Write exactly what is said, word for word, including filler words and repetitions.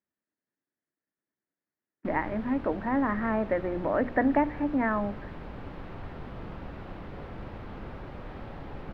Dạ em thấy cũng khá là hay tại vì mỗi tính cách khác nhau.